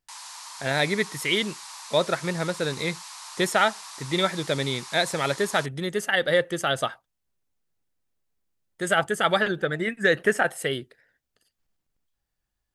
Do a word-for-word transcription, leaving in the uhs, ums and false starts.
انا هجيب التسعين واطرح منها مثلا ايه تسعة تديني واحد وتمانين، اقسم على تسعة تديني تسعة، يبقى هي التسعة يا صاحبي. تسعة في تسعة ب واحد وتمانين زائد تسعة تسعين.